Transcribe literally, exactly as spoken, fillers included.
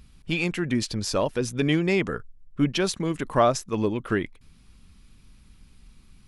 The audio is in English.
He introduced himself as the new neighbor who just moved across the little creek.